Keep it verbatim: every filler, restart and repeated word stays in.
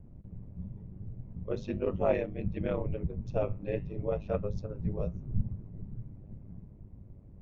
Oes unrhyw rhai am fynd i mewn yn gyntaf, neu ydy'n well aros tan y diwedd?